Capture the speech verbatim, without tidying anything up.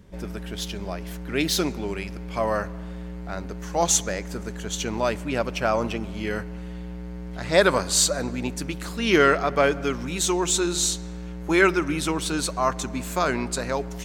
of the Christian life. Grace and glory, the power and the prospect of the Christian life. We have a challenging year ahead of us, and we need to be clear about the resources, where the resources are to be found to help